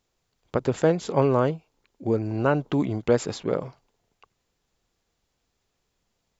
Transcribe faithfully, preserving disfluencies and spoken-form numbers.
but the fans online were none too impressed as well